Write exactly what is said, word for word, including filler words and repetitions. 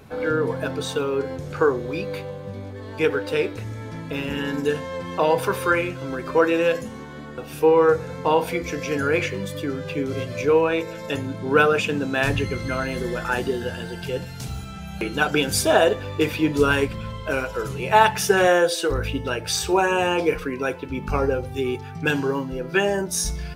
or episode per week, give or take, and all for free. I'm recording it for all future generations to to enjoy and relish in the magic of Narnia the way I did it as a kid. That being said, if you'd like uh, early access, or if you'd like swag, if you'd like to be part of the member-only events,